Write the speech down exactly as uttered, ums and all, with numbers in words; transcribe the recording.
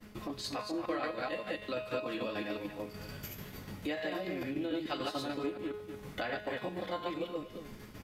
স্থাপন কৰাৰ আগতে লক্ষ্য কৰিব লাগিব। ইয়াত আমি বিভিন্ন দিশ আলোচনা কৰিম। তাৰে প্ৰথম কথাটো হ'ল